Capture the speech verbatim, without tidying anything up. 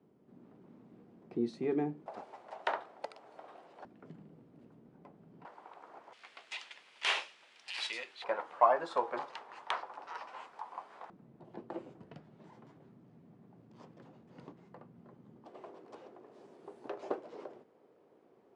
Can you see it, man? See it? Just gotta pry this open.